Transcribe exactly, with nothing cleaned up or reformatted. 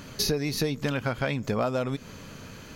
Se dice Iten el Jajaim, te va a dar vida.